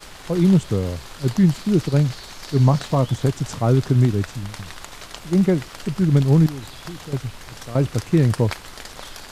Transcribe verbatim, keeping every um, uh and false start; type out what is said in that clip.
og endnu større, at byens yderste ring blev maksfarten sat til tredive kilometer i timen. I gengæld så bygger man underjordisk parkeringsplads og gratis parkering for